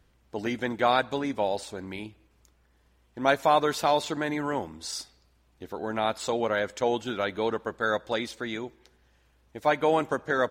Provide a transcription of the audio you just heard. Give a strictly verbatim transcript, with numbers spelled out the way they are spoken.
Believe in God, believe also in me. In my Father's house are many rooms. If it were not so, would I have told you that I go to prepare a place for you? If I go and prepare a